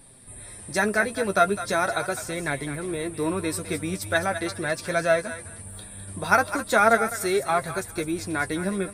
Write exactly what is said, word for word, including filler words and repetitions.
जानकारी के मुताबिक चार अगस्त से नॉटिंघम में दोनों देशों के बीच पहला टेस्ट मैच खेला जाएगा। भारत को चार अगस्त से आठ अगस्त के बीच नॉटिंघम में